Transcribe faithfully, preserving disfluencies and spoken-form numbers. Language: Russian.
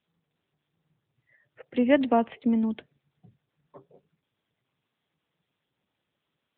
в привет двадцать минут